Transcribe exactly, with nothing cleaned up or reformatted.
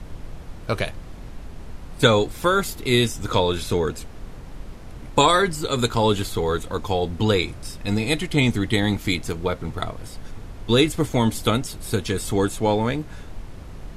Okay. So, first is the College of Swords. Bards of the College of Swords are called blades, and they entertain through daring feats of weapon prowess. Blades perform stunts such as sword swallowing,